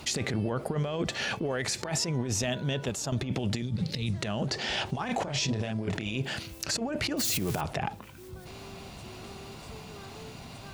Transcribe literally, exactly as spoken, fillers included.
they could work remote, or expressing resentment that some people do but they don't, my question to them would be, so what appeals to you about that?